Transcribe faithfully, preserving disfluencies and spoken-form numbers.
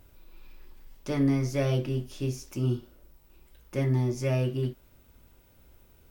Den är säkert Kristi. Den är säkert